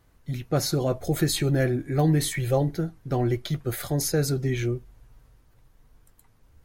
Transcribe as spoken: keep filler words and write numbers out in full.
Il passera professionnel l'année suivante dans l'équipe française des Jeux.